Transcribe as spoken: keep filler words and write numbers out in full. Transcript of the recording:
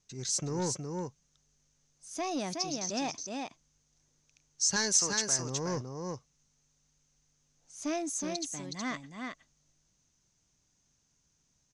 Ирсэн үү? Сайн явж ирлээ. Сайн сууж байна уу? Сайн сууж байна.